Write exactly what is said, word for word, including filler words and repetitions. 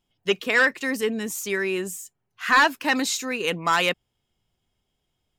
the characters in this series have chemistry, in my opinion.